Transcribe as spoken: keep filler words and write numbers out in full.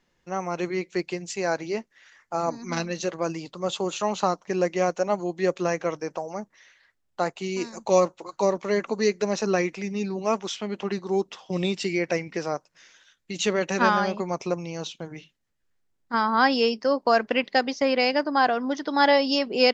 ना हमारे भी एक वैकेंसी आ रही है हम्म हम्म। मैनेजर वाली, तो मैं सोच रहा हूँ साथ के लगे आते ना वो भी अप्लाई कर देता हूँ मैं, ताकि हम्म। कॉर्पोरेट को भी एकदम ऐसे लाइटली नहीं लूंगा, उसमें भी थोड़ी ग्रोथ होनी चाहिए टाइम के साथ। पीछे बैठे रहने में हाँ कोई मतलब नहीं है उसमें भी। हाँ हाँ, यही तो कॉर्पोरेट का भी सही रहेगा तुम्हारा। और मुझे तुम्हारा ये